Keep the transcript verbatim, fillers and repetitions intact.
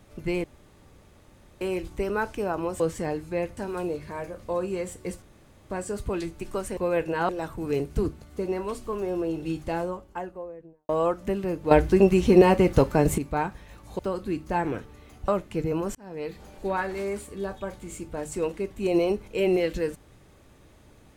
de el tema que vamos José Alberto a manejar hoy es espacios políticos gobernados por la juventud. Tenemos como invitado al gobernador del resguardo indígena de Tocancipá, J. Duitama. Queremos saber cuál es la participación que tienen en el resguardo